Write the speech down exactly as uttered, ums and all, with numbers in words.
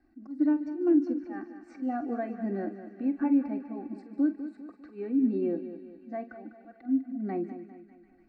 गुजराती मानसिफ्रा सिला उरायहोनो बे फालिथायखौ जोबोद उसुखुथुयै नेयो, जायखौ पतंग बुंनाय जायो।